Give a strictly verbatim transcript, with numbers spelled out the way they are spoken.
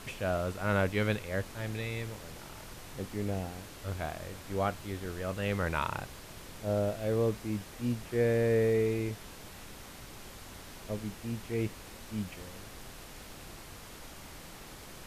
shows. I don't know. Do you have an airtime name or not? I do not. Okay. Do you want to use your real name or not? Uh, I will be D J. I'll be D J C J.